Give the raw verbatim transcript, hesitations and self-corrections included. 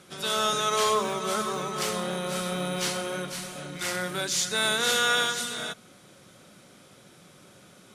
نوشتم